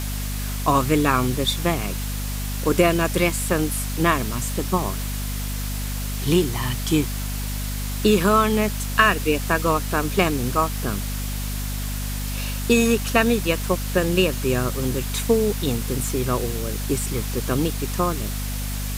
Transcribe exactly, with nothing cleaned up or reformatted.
av Velanders väg och den adressens närmaste bar. Lilla Gud. I hörnet Arbetargatan Fleminggatan. I klamydiatoppen levde jag under två intensiva år i slutet av nittiotalet.